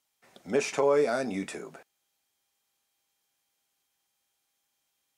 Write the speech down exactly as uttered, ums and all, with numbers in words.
Mishtoy on YouTube.